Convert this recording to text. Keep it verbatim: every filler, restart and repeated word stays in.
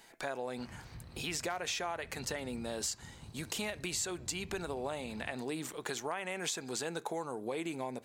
pedaling. He's got a shot at containing this. You can't be so deep into the lane and leave, because Ryan Anderson was in the corner waiting on the